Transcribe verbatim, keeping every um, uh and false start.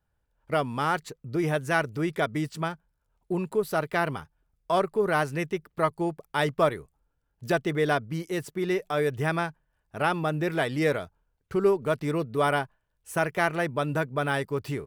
र मार्च दुई हजार दुईका बिचमा उनको सरकारमा अर्को राजनीतिक प्रकोप आइपऱ्यो जतिबेला बिएचपीले अयोध्यामा राम मन्दिरलाई लिएर ठुलो गतिरोधद्वारा सरकारलाई बन्धक बनाएको थियो।